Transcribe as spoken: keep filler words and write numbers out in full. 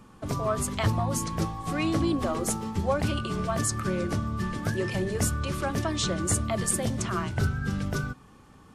Supports at most three windows working in one screen. You can use different functions at the same time.